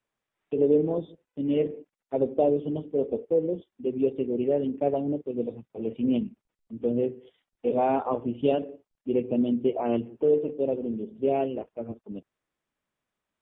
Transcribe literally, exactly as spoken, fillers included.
que debemos tener adoptados unos protocolos de bioseguridad en cada uno pues, de los establecimientos. Entonces, se va a oficiar directamente al todo el sector agroindustrial, las casas comerciales.